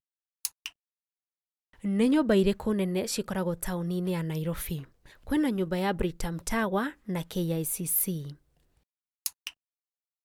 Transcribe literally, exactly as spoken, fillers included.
Nĩ nyũmba irĩkũ nene cikoragwo taũni-inĩ ya Nairobi? Kwĩna nyũmba ya Britam Tower na K I C C.